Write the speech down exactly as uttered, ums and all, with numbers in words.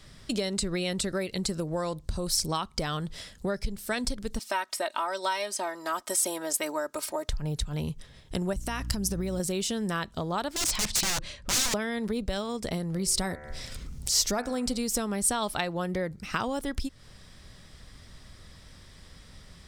begin to reintegrate into the world post-lockdown, we're confronted with the fact that our lives are not the same as they were before twenty twenty. And with that comes the realization that a lot of us have to relearn, rebuild, and restart. Struggling to do so myself, I wondered how other people